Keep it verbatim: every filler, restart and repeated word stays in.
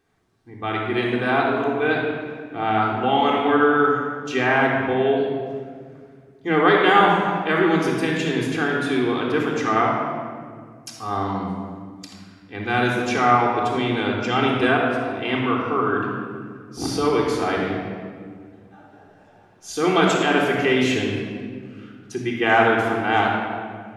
Anybody get into that a little bit? Uh, Law and Order, Jag, Bull. You know, right now, everyone's attention is turned to a different trial. Um, and that is the trial between uh, Johnny Depp and Amber Heard. So exciting. So much edification to be gathered from that.